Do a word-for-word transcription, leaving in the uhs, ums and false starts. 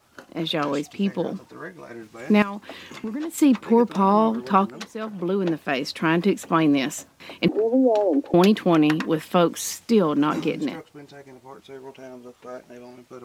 as always, people. Now, we're going to see poor Paul talk himself blue in the face trying to explain this. And here we are in twenty twenty with folks still not getting it.